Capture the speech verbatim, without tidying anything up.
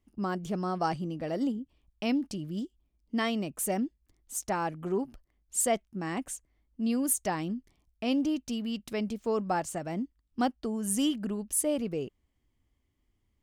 ಮಾಧ್ಯಮ ವಾಹಿನಿಗಳಲ್ಲಿ MTV, nine XM, star group, set Max, news time, NDTV twenty four bar seven ಮತ್ತು ji group ಸೇರಿವೆ.